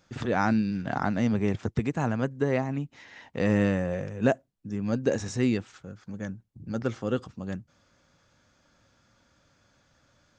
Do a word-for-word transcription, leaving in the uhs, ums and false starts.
يفرق عن عن اي مجال. فانت جيت على ماده يعني آه لا، دي ماده اساسيه في في مجالنا، الماده الفارقه في مجالنا.